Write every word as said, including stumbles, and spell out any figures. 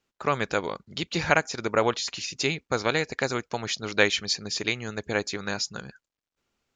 Кроме того, гибкий характер добровольческих сетей позволяет оказывать помощь нуждающемуся населению на оперативной основе.